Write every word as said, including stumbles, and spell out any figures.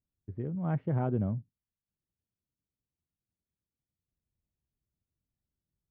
Eu não acho errado, não.